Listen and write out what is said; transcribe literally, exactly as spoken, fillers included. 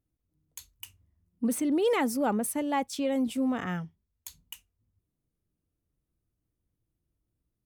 Musulmi na zuwa masallaci ran Juma'a.